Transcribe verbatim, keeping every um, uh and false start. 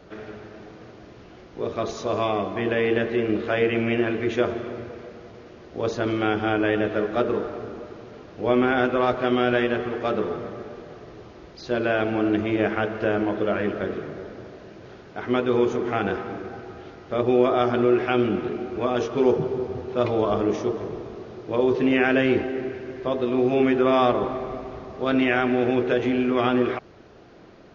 وخصها بليلة خير من ألف شهر وسماها ليلة القدر. وما أدراك ما ليلة القدر؟ سلام هي حتى مطلع الفجر. أحمده سبحانه فهو أهل الحمد، وأشكره فهو أهل الشكر، وأثني عليه فضله مدرار ونعمه تجل عن الحق.